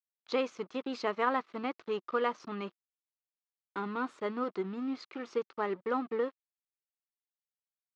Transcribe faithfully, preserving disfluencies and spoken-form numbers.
Jay se dirigea vers la fenêtre et y colla son nez. Un mince anneau de minuscules étoiles blanc-bleu